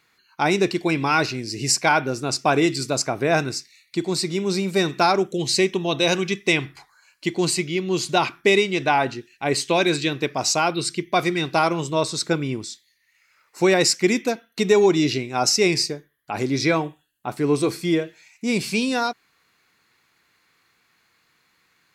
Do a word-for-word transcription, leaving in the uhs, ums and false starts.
Ainda que com imagens riscadas nas paredes das cavernas, que conseguimos inventar o conceito moderno de tempo, que conseguimos dar perenidade a histórias de antepassados que pavimentaram os nossos caminhos. Foi a escrita que deu origem à ciência, à religião, à filosofia e, enfim, a